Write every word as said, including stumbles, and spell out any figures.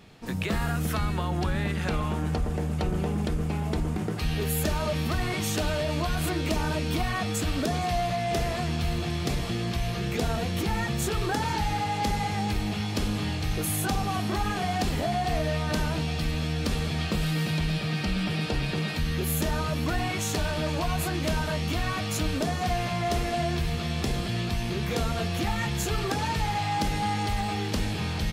Gotta find my way home. The celebration wasn't gonna get to me. Gonna get to me. The summer brought it here. The celebration wasn't gonna get to me. Gonna get to me.